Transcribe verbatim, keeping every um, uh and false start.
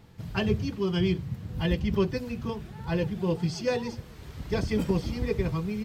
al equipo de Memir, al equipo técnico, al equipo de oficiales, que hacen posible que la familia